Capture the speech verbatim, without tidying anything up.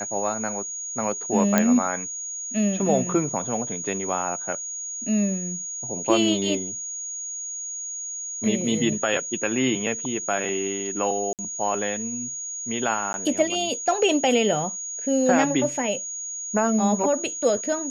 เพราะว่านั่งรถนั่งรถทัวร์ไปประมาณชั่วโมงครึ่งสองชั่วโมงก็ถึงเจนีวาแล้วครับอืมผมก็มีมีมีบินไปแบบอิตาลีอย่างเงี้ยพี่ไปโรมฟลอเรนซ์มิลานอิตาลีต้องบินไปเลยเหรอคือนั่งรถไฟนั่งรถตั๋วเครื่อง